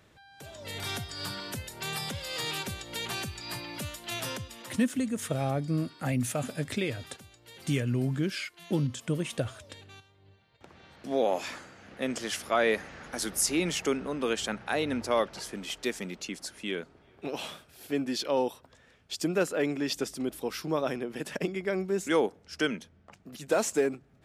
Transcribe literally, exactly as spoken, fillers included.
Knifflige Fragen einfach erklärt. Dialogisch und durchdacht. Boah, endlich frei. Also zehn Stunden Unterricht an einem Tag, das finde ich definitiv zu viel. Oh, finde ich auch. Stimmt das eigentlich, dass du mit Frau Schumacher eine Wette eingegangen bist? Jo, stimmt. Wie das denn?